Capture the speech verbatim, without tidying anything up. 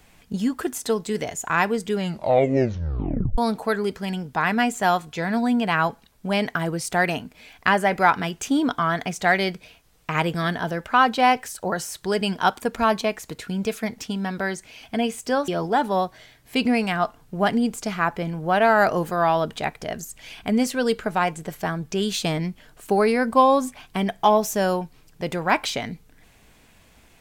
You could still do this. I was doing all of and quarterly planning by myself, journaling it out when I was starting. As I brought my team on, I started adding on other projects or splitting up the projects between different team members. And I still feel level figuring out what needs to happen, what are our overall objectives. And this really provides the foundation for your goals and also the direction.